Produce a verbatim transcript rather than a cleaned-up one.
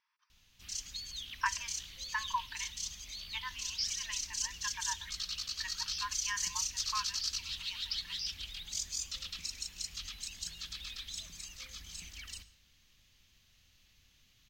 Aquell, tan concret, era l'inici de la internet catalana, precursor ja de moltes coses que vindrien després.